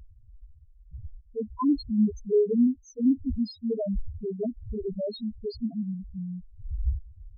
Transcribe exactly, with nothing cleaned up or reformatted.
Das Anschein des Lebens stimmte die Schüler für sechs der gesellschaftlichen Erwartungen.